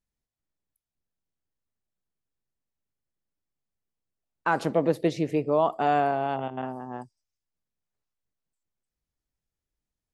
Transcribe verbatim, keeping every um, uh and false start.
Ah, c'è proprio specifico. Eh,